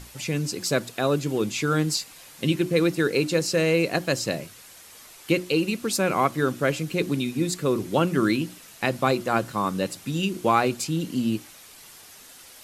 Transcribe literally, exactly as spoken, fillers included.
Options accept eligible insurance, and you can pay with your H S A, F S A. Get eighty percent off your impression kit when you use code WONDERY at Byte dot com. That's B Y T E